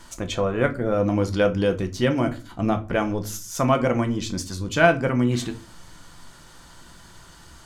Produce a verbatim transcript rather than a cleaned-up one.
человек, на мой взгляд, для этой темы. Она прям вот сама гармоничность излучает гармоничность.